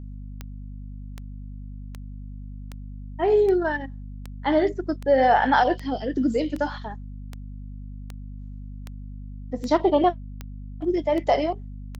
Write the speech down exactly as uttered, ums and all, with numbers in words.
ايوه، انا لسه كنت انا قريتها، قريت الجزئين بتوعها، بس مش عارفه كان لها جزء تالت تقريبا.